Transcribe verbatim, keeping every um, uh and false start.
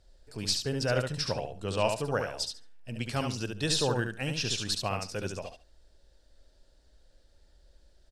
spins out of control, goes off the rails, and becomes the disordered, anxious response that is the